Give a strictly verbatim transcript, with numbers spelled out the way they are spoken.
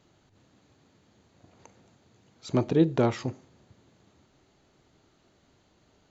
смотреть дашу